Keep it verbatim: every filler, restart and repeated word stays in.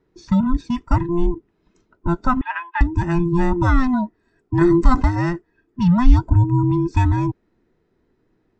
ثلث قرن. وطبعا بدأ اليابان نهضتها بما يقرب من زمان